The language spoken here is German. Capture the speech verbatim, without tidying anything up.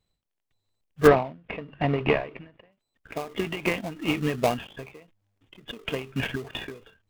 Brown kennt eine geeignete, geradlinige und ebene Bahnstrecke, die zur Clayton-Schlucht führt.